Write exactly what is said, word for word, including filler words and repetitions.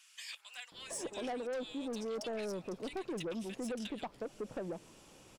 On a le droit aussi de jouer autant. C'est pour ça que j'aime, j'essaie d'habiter par ça, c'est très bien.